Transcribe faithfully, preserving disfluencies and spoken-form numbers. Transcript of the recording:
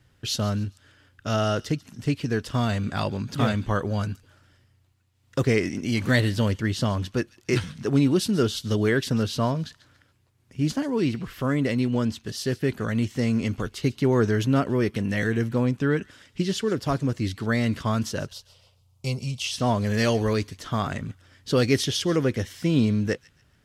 Son, uh, take take their time album, Time yeah. Part One. Okay, yeah, granted it's only three songs, but it, when you listen to those the lyrics in those songs, he's not really referring to anyone specific or anything in particular. There's not really like a narrative going through it. He's just sort of talking about these grand concepts in each song, and they all relate to time. So like it's just sort of like a theme that